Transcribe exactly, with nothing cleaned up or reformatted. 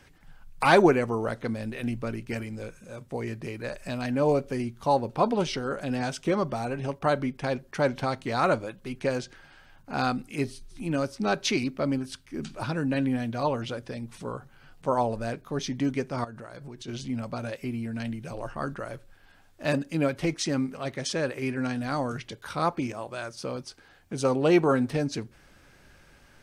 I would ever recommend anybody getting the uh, FOIA data. And I know if they call the publisher and ask him about it, he'll probably try, try to talk you out of it, because um, it's, you know, it's not cheap. I mean, it's one hundred ninety-nine dollars, I think, for, for all of that. Of course, you do get the hard drive, which is, you know, about an eighty or ninety dollar hard drive. And, you know, it takes him, like I said, eight or nine hours to copy all that. So it's, it's a labor intensive.